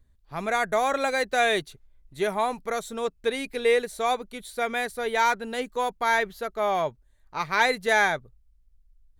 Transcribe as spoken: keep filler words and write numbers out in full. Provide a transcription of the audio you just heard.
हमरा डर लगैत अछि जे हम प्रश्नोत्तरीक लेल सब किछु समयसँ याद नहि कऽ पाबि सकब आ हारि जायब।